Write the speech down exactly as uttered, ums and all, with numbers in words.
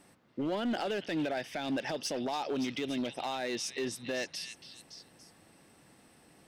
One other thing that I found that helps a lot when you're dealing with eyes is that